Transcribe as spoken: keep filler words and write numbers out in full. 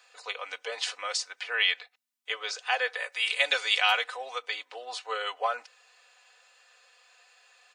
on the bench for most of the period. It was added at the end of the article that the Bulls were one